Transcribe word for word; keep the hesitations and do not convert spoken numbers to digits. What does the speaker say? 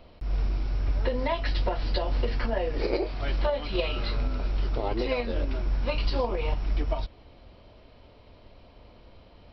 The next bus stop is closed. thirty-eight. two Victoria.